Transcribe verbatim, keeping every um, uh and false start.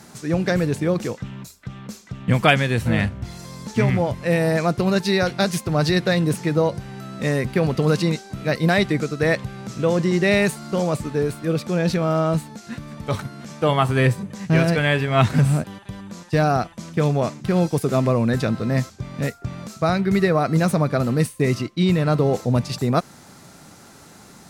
よんかいめですよ今日。よんかいめですね、うん、今日も、うんえーまあ、友達アーティスト交えたいんですけど、えー、今日も友達がいないということでローディーです。トーマスです。よろしくお願いします。トーマスです。よろしくお願いします、はいはい、じゃあ今日も今日こそ頑張ろうねちゃんとね。え番組では皆様からのメッセージいいねなどをお待ちしています。